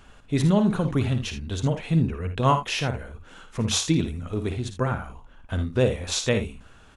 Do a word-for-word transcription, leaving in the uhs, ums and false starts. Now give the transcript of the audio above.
His non-comprehension does not hinder a dark shadow from stealing over his brow, and there staying.